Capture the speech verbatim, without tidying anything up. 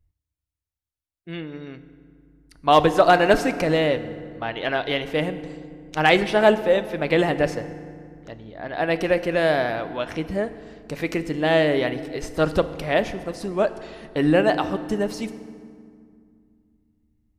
إمم، إمم. ما هو بالضبط أنا نفس الكلام، يعني أنا يعني فاهم، أنا عايز أشتغل فاهم في مجال الهندسة، يعني أنا أنا كده كده واخدها كفكرة إنها يعني ستارت اب كاش، وفي نفس الوقت اللي أنا أحط نفسي